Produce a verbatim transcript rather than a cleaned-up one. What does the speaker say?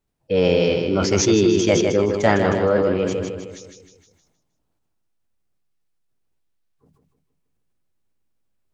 Eh, no sé si, si a ti te gustan los juegos de mesa.